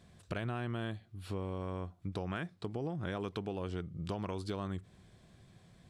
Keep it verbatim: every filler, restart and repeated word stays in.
v prenájme v dome to bolo, hej, ale to bolo, že dom rozdelený